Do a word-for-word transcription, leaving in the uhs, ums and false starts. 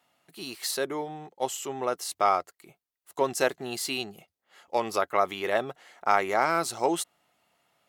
Takých sedm, osm let zpátky, v koncertní síni. On za klavírem a já s host...